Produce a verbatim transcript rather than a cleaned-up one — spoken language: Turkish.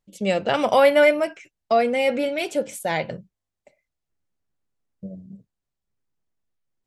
Gitmiyordu ama oynamak, oynayabilmeyi çok isterdim.